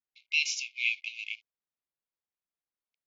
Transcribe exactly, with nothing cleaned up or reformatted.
Best of your ability.